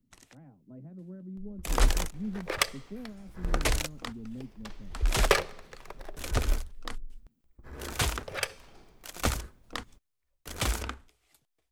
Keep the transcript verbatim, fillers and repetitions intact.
Proud. Like, have it wherever you want to. Just use it before or after you're down, and you'll make more sense.